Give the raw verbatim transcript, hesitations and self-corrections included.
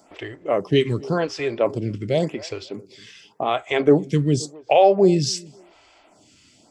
to uh, create more currency and dump it into the banking system. Uh, and there, there was always